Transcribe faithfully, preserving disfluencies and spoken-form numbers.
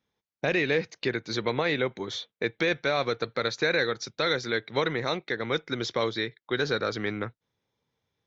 Ärileht kirjutas juba mai lõpus, et PPA võtab pärast järjekordset tagasilööki vormihankega mõtlemispausi, kuidas edasi minna.